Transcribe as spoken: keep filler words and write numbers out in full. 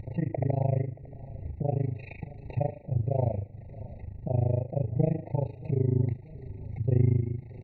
T P I, knowledge, tech and die uh, at great cost to the